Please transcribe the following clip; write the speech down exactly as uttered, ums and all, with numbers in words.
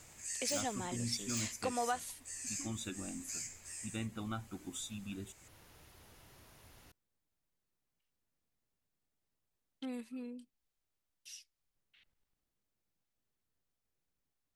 Eso es lo malo, sí. Como vas... Di conseguenza, diventa un atto possibile. Uh-huh.